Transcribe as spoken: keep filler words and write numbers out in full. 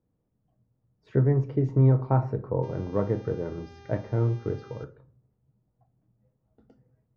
Stravinsky's neoclassical and rugged rhythms echo through his work.